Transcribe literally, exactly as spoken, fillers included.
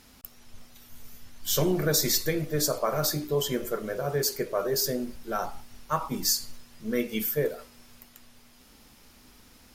Son resistentes a parásitos y enfermedades que padecen la "Apis mellifera".